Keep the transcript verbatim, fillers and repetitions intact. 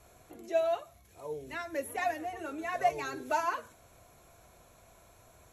Jo. Oh. Now me say me no me abe yan ba.